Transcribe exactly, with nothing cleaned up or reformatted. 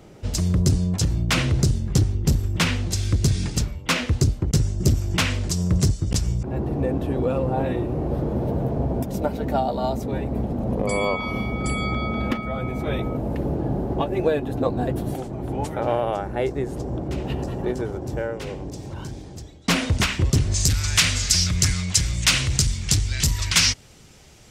That didn't end too well, hey? Smashed a car last week. Oh. And I'm trying this week. I think we're just not made for four by four. Oh, I hate this. This is a terrible.